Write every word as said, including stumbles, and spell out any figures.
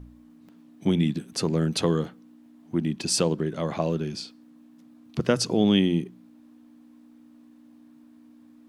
We need to learn Torah. We need to celebrate our holidays. But that's only